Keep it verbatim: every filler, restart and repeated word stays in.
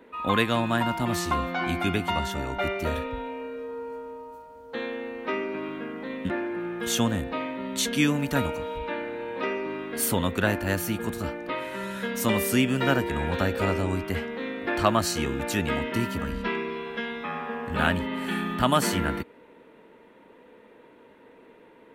俺がお前の魂を行くべき場所へ送ってやる。ん、少年、地球を見たいのか？そのくらいたやすいことだ。その水分だらけの重たい体を置いて魂を宇宙に持っていけばいい。何？魂なんて